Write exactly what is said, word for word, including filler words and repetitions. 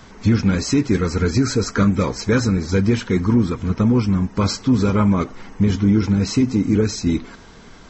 В Южной Осетии разразился скандал, связанный с задержкой грузов на таможенном посту Зарамак между Южной Осетией и Россией.